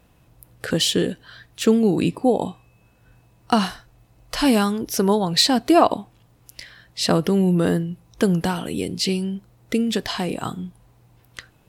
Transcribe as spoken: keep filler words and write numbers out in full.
可是中午一过，啊，太阳怎么往下掉？小动物们瞪大了眼睛盯着太阳。